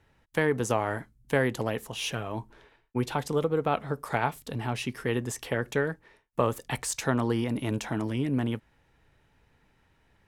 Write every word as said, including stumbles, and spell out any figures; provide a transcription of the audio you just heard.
Very bizarre, very delightful show. We talked a little bit about her craft and how she created this character, both externally and internally, and many of